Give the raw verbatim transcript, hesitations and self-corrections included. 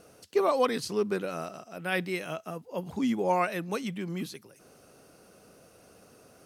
give our audience a little bit uh, an idea of, of who you are and what you do musically.